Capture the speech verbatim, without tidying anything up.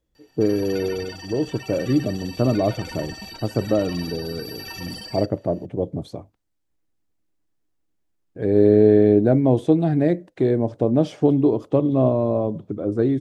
في الأقصر تقريبا من سنة لعشر سنين، حسب بقى ال- الحركة بتاع القطارات نفسها. إيه، لما وصلنا هناك ما اخترناش فندق، اخترنا بتبقى زي